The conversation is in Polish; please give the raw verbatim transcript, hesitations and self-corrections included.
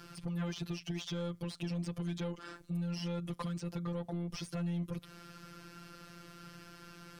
Wspomniałeś, to rzeczywiście polski rząd zapowiedział, że do końca tego roku przestanie import